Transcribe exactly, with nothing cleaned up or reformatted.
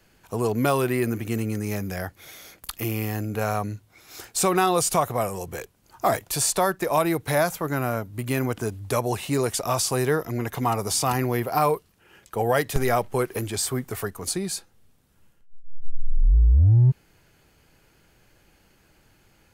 a little melody in the beginning and the end there. And um, so now let's talk about it a little bit. All right, to start the audio path, we're going to begin with the double helix oscillator. I'm going to come out of the sine wave out, go right to the output, and just sweep the frequencies.